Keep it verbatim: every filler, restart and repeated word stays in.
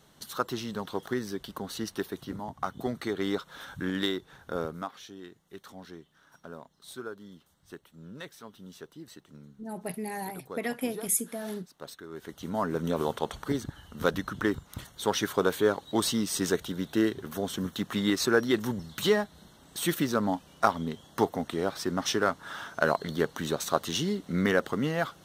stratégie d'entreprise qui consiste effectivement à conquérir les euh, marchés étrangers. Alors, cela dit, c'est une excellente initiative, c'est une... No, pues nada, espero que, que sí te... Parce que effectivement, l'avenir de votre entreprise va décupler son chiffre d'affaires, aussi ses activités vont se multiplier. Cela dit, êtes-vous bien suffisamment armé pour conquérir ces marchés-là? Alors, il y a plusieurs stratégies, mais la première